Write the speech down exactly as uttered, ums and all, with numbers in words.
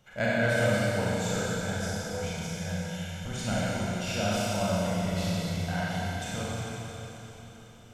At restaurants important serve massive portions, and the person I would just on vacation we actually took